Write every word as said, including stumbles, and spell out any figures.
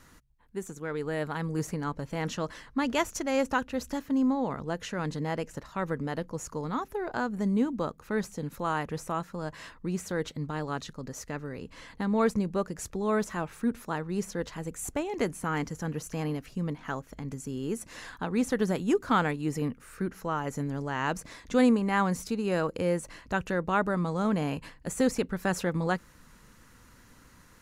This is Where We Live. I'm Lucy Nalpathanchil. My guest today is Doctor Stephanie Moore, lecturer on genetics at Harvard Medical School and author of the new book, First in Fly, Drosophila Research and Biological Discovery. Now, Moore's new book explores how fruit fly research has expanded scientists' understanding of human health and disease. Uh, researchers at UConn are using fruit flies in their labs. Joining me now in studio is Doctor Barbara Maloney, Associate Professor of Molecular